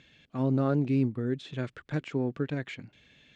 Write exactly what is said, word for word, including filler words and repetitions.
All non-game birds should have perpetual protection.